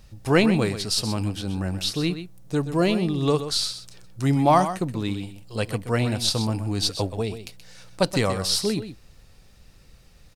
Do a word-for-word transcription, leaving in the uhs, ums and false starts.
brain waves of someone who's in R E M sleep, their brain looks remarkably like a brain of someone who is awake, but they are asleep.